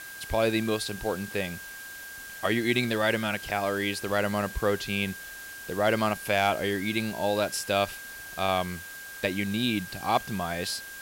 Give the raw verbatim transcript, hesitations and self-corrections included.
It's probably the most important thing. Are you eating the right amount of calories, the right amount of protein, the right amount of fat? Are you eating all that stuff um, that you need to optimize